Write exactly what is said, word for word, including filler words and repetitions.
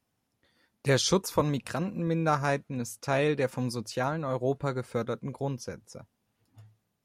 Der Schutz von Migrantenminderheiten ist Teil der vom sozialen Europa geförderten Grundsätze.